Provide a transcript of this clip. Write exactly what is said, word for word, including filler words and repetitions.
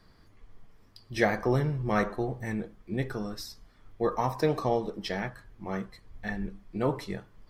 Jacqueline, Michael, and Nicholas were often called Jack, Mike, and Nokia.